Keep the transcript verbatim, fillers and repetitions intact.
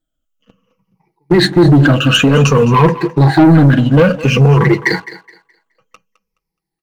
Més típic als oceans del nord, la fauna marina és molt rica.